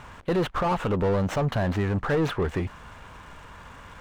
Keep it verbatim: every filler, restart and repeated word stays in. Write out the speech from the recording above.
It is profitable and sometimes even praiseworthy.